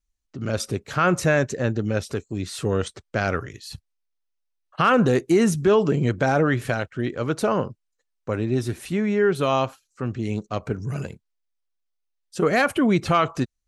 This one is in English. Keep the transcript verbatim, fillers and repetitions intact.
domestic content and domestically sourced batteries. Honda is building a battery factory of its own, but it is a few years off from being up and running. So after we talked to